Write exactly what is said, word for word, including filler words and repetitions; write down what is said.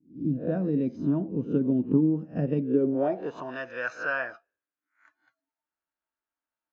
il perd l'élection au second tour avec de moins que son adversaire.